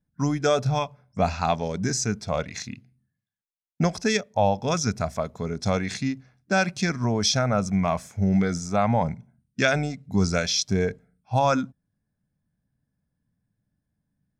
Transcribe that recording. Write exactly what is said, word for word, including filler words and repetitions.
رویدادها و حوادث تاریخی. نقطه آغاز تفکر تاریخی درک روشن از مفهوم زمان، یعنی گذشته، حال